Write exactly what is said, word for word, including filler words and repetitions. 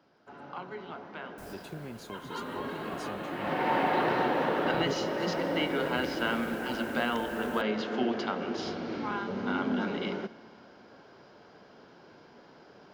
I really like bells. The two main sources of water in central. And this this cathedral has um, has a bell that weighs four tons. Wow. Um, and it